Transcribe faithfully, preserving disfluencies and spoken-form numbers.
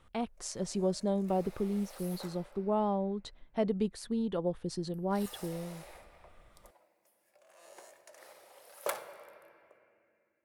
X, as he was known by the police forces of the world, had a big suite of offices in Whitehall.